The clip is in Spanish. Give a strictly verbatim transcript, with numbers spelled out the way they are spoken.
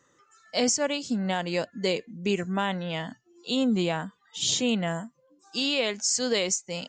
Es originario de Birmania, India, China y el sudeste